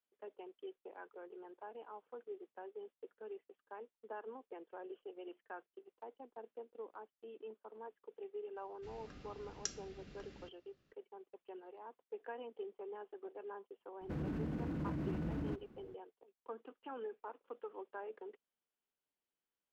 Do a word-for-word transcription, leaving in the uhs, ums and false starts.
Toate anchete agroalimentare au fost vizitate de inspectorii fiscali, dar nu pentru a li se verifica activitatea, dar pentru a fi informați cu privire la o nouă formă organizatorică juridică de antreprenoriat pe care intenționează guvernanții să o introducă activitatea independentă. Construcția unui parc fotovoltaic în